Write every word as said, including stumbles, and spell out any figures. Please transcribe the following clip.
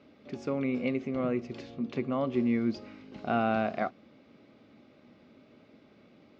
to Sony anything related to technology news. Uh,